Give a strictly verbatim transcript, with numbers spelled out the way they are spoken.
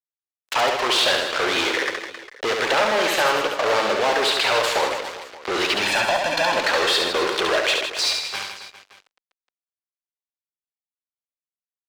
five percent per year. They are predominantly found around the waters of California, where they can be found up and down the coast in both directions.